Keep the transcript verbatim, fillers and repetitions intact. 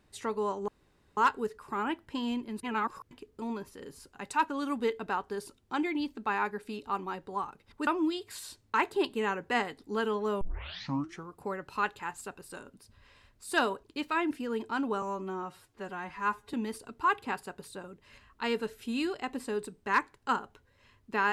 struggle a lot. A lot with chronic pain and chronic illnesses. I talk a little bit about this underneath the biography on my blog. With some weeks, I can't get out of bed, let alone to record a podcast episodes. So, if I'm feeling unwell enough that I have to miss a podcast episode, I have a few episodes backed up that